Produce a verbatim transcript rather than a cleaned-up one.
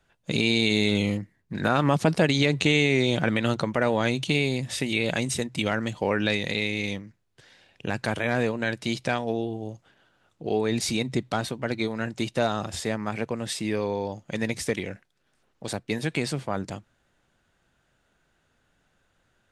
Y nada más faltaría que, al menos acá en Paraguay, que se llegue a incentivar mejor la, eh, la carrera de un artista o, o el siguiente paso para que un artista sea más reconocido en el exterior. O sea, pienso que eso falta.